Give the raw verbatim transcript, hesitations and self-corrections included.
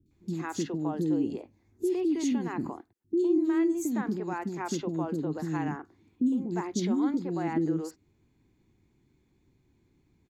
کفش و پالتوییه. فکرشو نکن. این من نیستم که باید کفش و پالتو بخرم. این بچه هان که باید درست